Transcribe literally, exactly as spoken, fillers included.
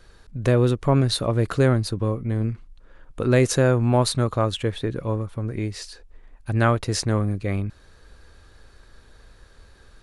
There was a promise of a clearance about noon, but later more snow clouds drifted over from the east, and now it is snowing again.